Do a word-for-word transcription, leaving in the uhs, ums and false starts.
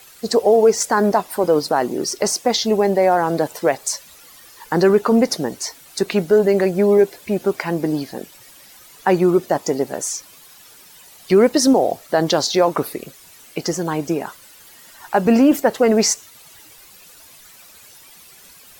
to always stand up for those values, especially when they are under threat, and a recommitment to keep building a Europe people can believe in, a Europe that delivers. Europe is more than just geography. It is an idea. A belief that when we